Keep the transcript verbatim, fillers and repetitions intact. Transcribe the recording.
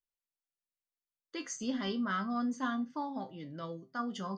的士喺馬鞍山科學園路兜咗